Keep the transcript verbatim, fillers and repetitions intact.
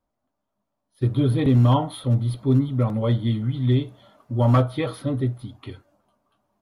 Ces deux éléments sont disponibles en noyer huilé ou en matière synthétique.